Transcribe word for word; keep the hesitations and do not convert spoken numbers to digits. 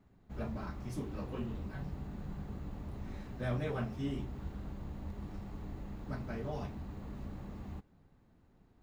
ลำบากที่สุดเราก็อยู่ตรงนั้นแล้วในวันที่มันไปรอด